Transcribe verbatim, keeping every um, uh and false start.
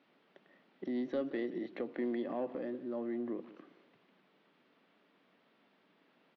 Elizabeth is dropping me off at Loring Road.